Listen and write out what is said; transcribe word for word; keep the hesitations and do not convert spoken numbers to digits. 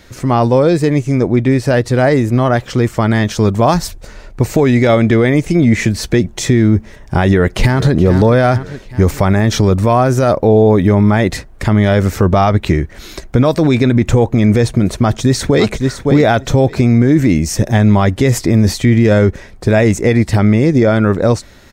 From our lawyers, anything that we do say today is not actually financial advice. Before you go and do anything, you should speak to uh, your accountant, your lawyer, your financial advisor, or your mate coming over for a barbecue. But not that we're going to be talking investments much this week. Much this week. We are talking movies, and my guest in the studio today is Eddie Tamir, the owner of Elstone